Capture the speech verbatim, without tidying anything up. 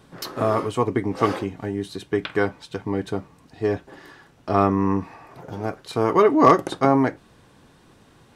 Uh, it was rather big and clunky. I used this big uh, stepper motor here, um, and that uh, well, it worked. Um, it